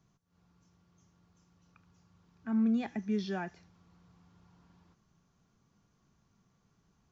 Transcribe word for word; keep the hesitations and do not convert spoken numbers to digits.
а мне обижать